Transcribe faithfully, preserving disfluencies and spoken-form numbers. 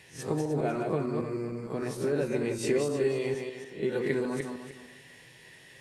Cómo jugaron con, con esto de las dimensiones y lo que nos